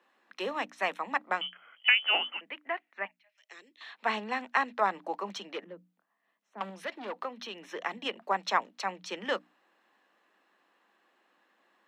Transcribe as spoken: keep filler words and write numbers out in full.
kế hoạch giải phóng mặt bằng, phân tích đất dành cho dự án và hành lang an toàn của công trình điện lực. Song rất nhiều công trình dự án điện quan trọng trong chiến lược